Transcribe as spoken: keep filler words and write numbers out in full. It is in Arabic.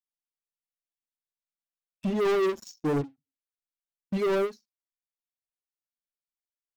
تي او اس تي او اس